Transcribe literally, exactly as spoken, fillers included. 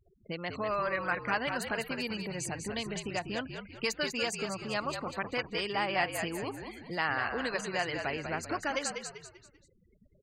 de mejor enmarcada, y nos parece bien interesante. Una investigación que estos días conocíamos por parte de la E H U, la Universidad del País Vasco, Cades,